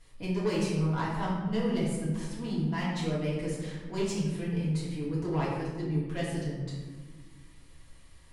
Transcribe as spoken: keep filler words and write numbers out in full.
In the waiting room I found no less than three mantua makers waiting for an interview with the wife of the new president.